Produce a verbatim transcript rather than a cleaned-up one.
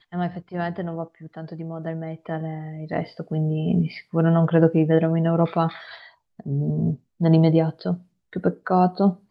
Eh, ma effettivamente non va più tanto di moda il metal e il resto, quindi di sicuro non credo che li vedremo in Europa mm, nell'immediato. Che peccato.